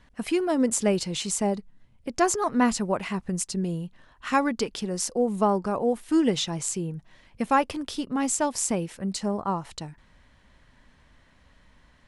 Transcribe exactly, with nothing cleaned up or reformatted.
A few moments later she said, "It does not matter what happens to me, how ridiculous or vulgar or foolish I seem, if I can keep myself safe until after."